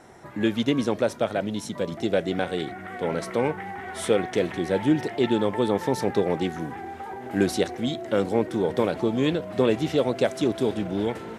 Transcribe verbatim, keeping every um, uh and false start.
Le videt mis en place par la municipalité va démarrer. Pour l'instant, seuls quelques adultes et de nombreux enfants sont au rendez-vous. Le circuit, un grand tour dans la commune, dans les différents quartiers autour du bourg,